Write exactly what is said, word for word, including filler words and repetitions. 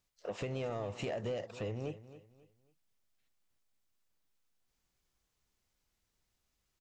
رافينيا في اداء، فاهمني؟